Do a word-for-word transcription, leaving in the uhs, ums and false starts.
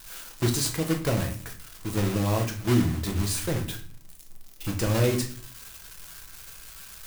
was discovered dying with a large wound in his throat. He died